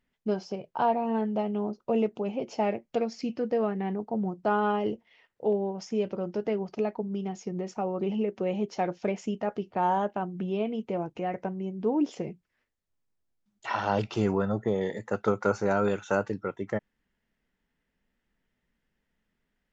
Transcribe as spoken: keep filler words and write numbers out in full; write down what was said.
no sé, arándanos, o le puedes echar trocitos de banano como tal, o si de pronto te gusta la combinación de sabores, le puedes echar fresita picada también y te va a quedar también dulce. Ay, qué bueno que esta torta sea versátil prácticamente.